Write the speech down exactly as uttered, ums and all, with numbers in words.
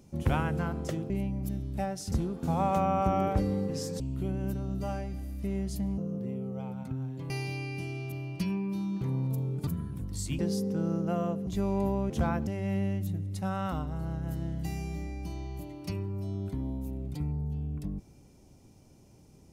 Try not to think the past too hard. The secret of life isn't really right. The secret is the love, joy, tried edge of time.